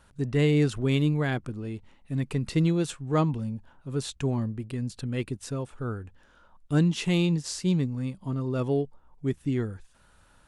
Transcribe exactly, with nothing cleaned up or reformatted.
The day is waning rapidly, and a continuous rumbling of a storm begins to make itself heard, unchained seemingly on a level with the earth.